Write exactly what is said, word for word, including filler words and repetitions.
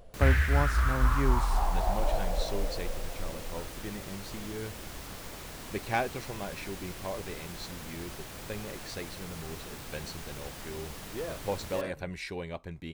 but it was no use. And as much as I'm so excited for Charlie Cox to be in the M C U, the characters from that show being part of the M C U, the thing that excites me the most is Vincent D'Onofrio. Yeah. The possibility yeah. of him showing up and being